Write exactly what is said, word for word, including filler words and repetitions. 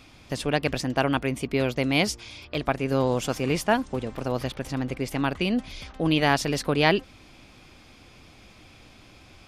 censura que presentaron a principios de mes el Partido Socialista, cuyo portavoz es precisamente Cristian Martín, Unidas El Escorial